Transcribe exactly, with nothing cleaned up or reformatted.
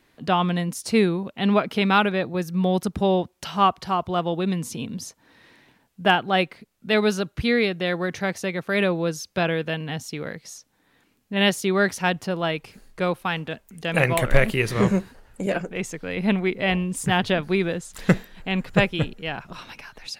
dominance too. And what came out of it was multiple top, top level women's teams. That like, there was a period there where Trek Segafredo was better than S C Works. Then S C Works had to like go find De- Demi and Kopecky as well. Yeah, basically, and we and snatch up Wiebes and Kopecky. Yeah. Oh my God, they're so